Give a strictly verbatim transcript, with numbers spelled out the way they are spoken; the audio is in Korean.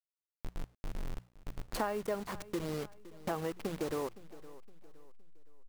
좌의정 박근희 병을 핑계로